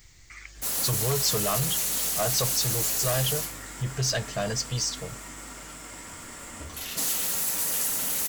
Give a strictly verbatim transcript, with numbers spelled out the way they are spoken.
Sowohl zur Land- als auch zur Luftseite gibt es ein kleines Bistro.